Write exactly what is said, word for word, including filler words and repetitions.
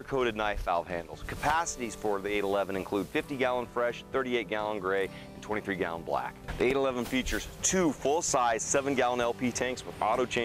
Coated knife valve handles. Capacities for the eight eleven include fifty gallon fresh, thirty-eight gallon gray, and twenty-three gallon black. The eight eleven features two full-size seven gallon L P tanks with auto change